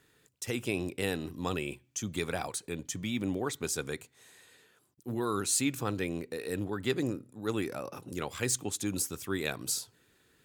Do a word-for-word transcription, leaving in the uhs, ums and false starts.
taking in money to give it out. And to be even more specific, we're seed funding and we're giving really, uh, you know, high school students the three M's.